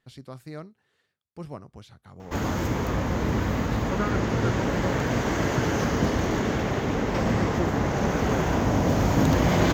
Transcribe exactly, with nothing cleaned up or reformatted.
situación, pues bueno, pues acabó.